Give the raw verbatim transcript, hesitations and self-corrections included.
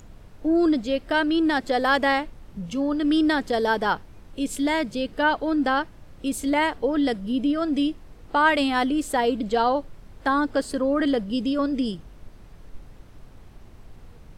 हून जेह्का म्हीना चला दा ऐ जून म्हीना चला दा इसलै जेह्का होंदा इसलै ओह् लग्गी दी होंदी प्हाड़ें आह्ली साइड जाओ तां कसरोड़ लग्गी दी होंदी।